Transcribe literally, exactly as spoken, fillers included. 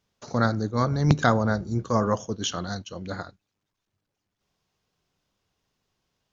کنندگان نمی توانند این کار را خودشان انجام دهند.